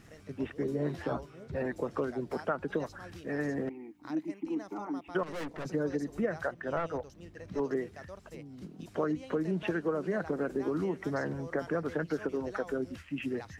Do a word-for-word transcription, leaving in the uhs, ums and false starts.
di esperienza, è qualcosa di importante. Insomma, eh, Argentina forma parte del campionato Serie B, è un campionato dove puoi, puoi vincere con la prima, puoi perdere con l'ultima. È un campionato sempre stato un campionato difficile